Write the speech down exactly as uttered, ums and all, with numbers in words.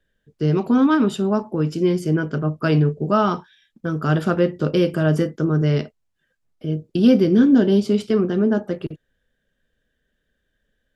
で、まあ、この前も小学校いちねん生になったばっかりの子が、なんかアルファベット A から Z まで、え、家で何度練習してもダメだったけど、